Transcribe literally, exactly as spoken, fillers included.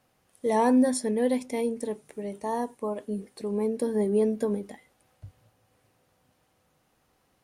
La banda sonora está interpretada por instrumentos de viento metal.